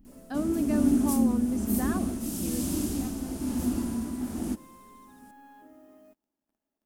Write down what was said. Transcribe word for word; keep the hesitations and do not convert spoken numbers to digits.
Only go and call on Missus Allen.